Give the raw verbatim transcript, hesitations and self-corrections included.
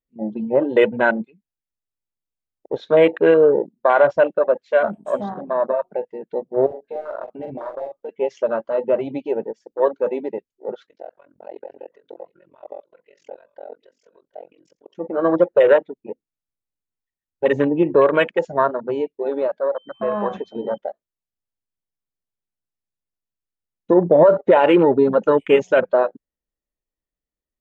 Movie है Lebanon की। उसमें एक बारह साल का बच्चा और अच्छा। उसके माँ बाप रहते हैं, तो वो क्या अपने माँ बाप पे केस लगाता है गरीबी की वजह से, बहुत गरीबी रहती है और उसके चार पांच भाई बहन रहते हैं, तो वो अपने माँ बाप पर केस लगाता है और जज से बोलता है कि इनसे पूछो कि उन्होंने मुझे पैदा क्यों किया। मेरी जिंदगी डोरमेट के समान हो गई है, कोई भी आता है और अपना पैर पोछ हाँ। के चले जाता है। तो बहुत प्यारी मूवी है, मतलब वो केस लड़ता है।